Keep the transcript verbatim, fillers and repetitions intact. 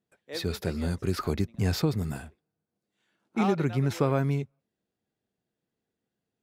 Все остальное происходит неосознанно. Или, другими словами,